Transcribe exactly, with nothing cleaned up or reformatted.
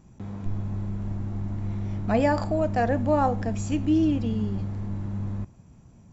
моя охота рыбалка в сибири